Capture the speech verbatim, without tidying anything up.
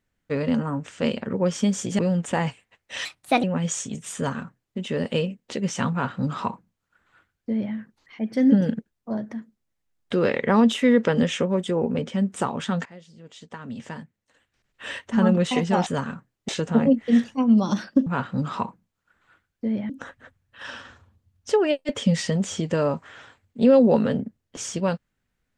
就有点浪费啊。如果先洗一下，不用再再另外洗一次啊，就觉得诶，这个想法很好。对呀，还真的挺嗯，不错的。对。然后去日本的时候，就每天早上开始就吃大米饭，他那哦，个学校太好了，是啊，食堂不会侦探吗？方法很好。对呀，这我也挺神奇的，因为我们习惯。